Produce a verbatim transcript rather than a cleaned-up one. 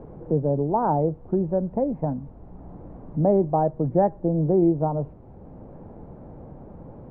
is a live presentation made by projecting these on a